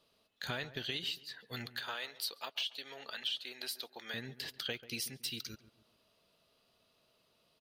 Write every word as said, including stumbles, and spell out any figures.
Kein Bericht und kein zur Abstimmung anstehendes Dokument trägt diesen Titel.